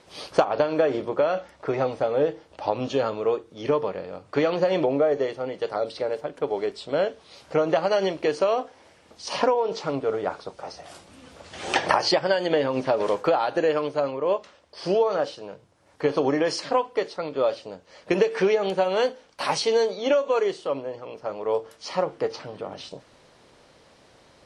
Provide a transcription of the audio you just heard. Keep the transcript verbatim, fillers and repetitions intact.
그래서 아담과 이브가 그 형상을 범죄함으로 잃어버려요. 그 형상이 뭔가에 대해서는 이제 다음 시간에 살펴보겠지만, 그런데 하나님께서 새로운 창조를 약속하세요. 다시 하나님의 형상으로, 그 아들의 형상으로 구원하시는, 그래서 우리를 새롭게 창조하시는, 근데 그 형상은 다시는 잃어버릴 수 없는 형상으로 새롭게 창조하시는.